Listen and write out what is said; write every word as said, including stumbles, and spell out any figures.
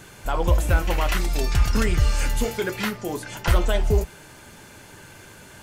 Now we gotta stand for my people. Breathe, talk to the pupils, as I'm thankful.